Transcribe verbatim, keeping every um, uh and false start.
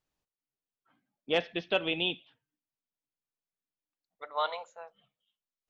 Yes, Mister Vineet. Good morning, sir.